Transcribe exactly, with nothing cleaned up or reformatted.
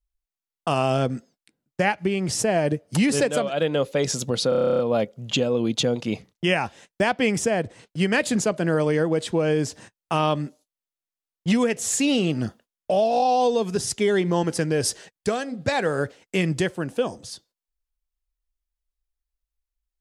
Um, that being said, you said something. I didn't know faces were so like jello-y chunky. Yeah. That being said, you mentioned something earlier, which was um, you had seen all of the scary moments in this done better in different films.